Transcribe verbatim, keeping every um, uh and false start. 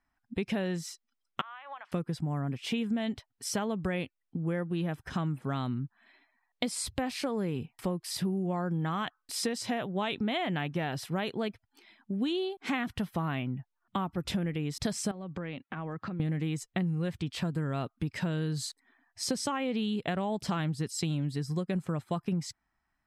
because I want to focus more on achievement, celebrate where we have come from, especially folks who are not cishet white men, I guess, right? Like, we have to find opportunities to celebrate our communities and lift each other up, because society at all times, it seems, is looking for a fucking